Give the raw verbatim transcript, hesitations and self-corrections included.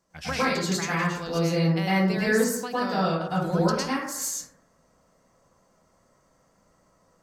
Right, right, it's just trash blows in, and, and there's like a, a vortex